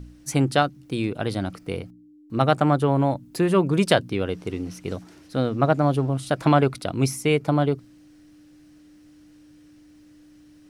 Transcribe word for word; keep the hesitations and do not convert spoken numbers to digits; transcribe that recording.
煎茶っていうあれじゃなくて勾玉状の通常グリ茶って言われてるんですけど、その勾玉状をした玉緑茶、無脂性玉緑